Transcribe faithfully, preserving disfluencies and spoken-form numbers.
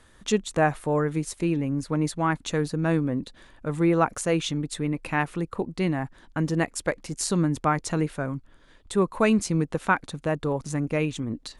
Judge therefore of his feelings when his wife chose a moment of relaxation between a carefully cooked dinner and an expected summons by telephone to acquaint him with the fact of their daughter's engagement.